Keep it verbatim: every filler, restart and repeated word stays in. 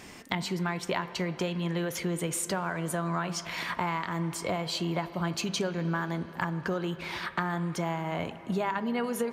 And she was married to the actor Damian Lewis, who is a star in his own right. Uh, and uh, she left behind two children, Man and, and Gully. And uh, yeah, I mean, it was a